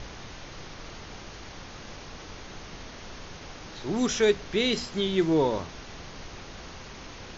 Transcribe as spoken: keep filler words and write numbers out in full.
слушать песни его.